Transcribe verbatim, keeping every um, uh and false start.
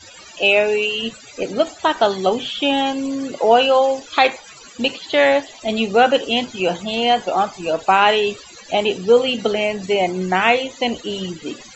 airy. It looks like a lotion, oil type mixture, and you rub it into your hands or onto your body, and it really blends in nice and easy.